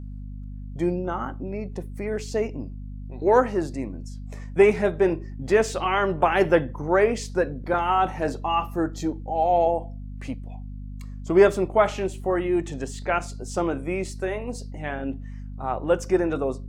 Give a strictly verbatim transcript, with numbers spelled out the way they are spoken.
do not need to fear Satan or his demons. They have been disarmed by the grace that God has offered to all people. So we have some questions for you to discuss some of these things, and uh, let's get into those